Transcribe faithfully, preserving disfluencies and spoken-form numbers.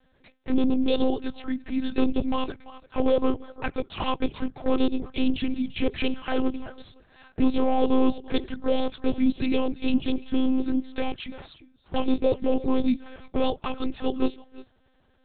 and in the middle it's repeated in Demotic. However, at the top it's recorded in ancient Egyptian hieroglyphs. These are all those pictographs that you see on ancient tombs and statues. Why is that noteworthy? Well, up until this